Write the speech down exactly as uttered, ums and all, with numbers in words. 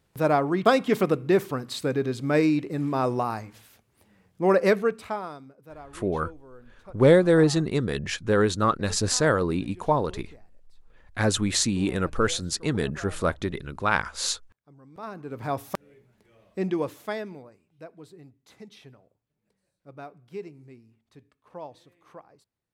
that I read. Thank you for the difference that it has made in my life. Lord, every time that I reach Four. over and touch Where there is an image, there is not necessarily equality, as we see in a person's image reflected in a glass. I'm reminded of how into a family that was intentional about getting me to the cross of Christ.